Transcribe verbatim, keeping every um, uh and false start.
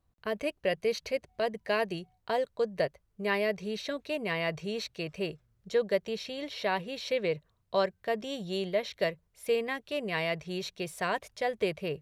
अधिक प्रतिष्ठित पद कादी अल क़ुद्दत न्यायाधीशों के न्यायाधीश के थे, जो गतिशील शाही शिविर और कदी यी लश्कर सेना के न्यायाधीश के साथ चलते थे।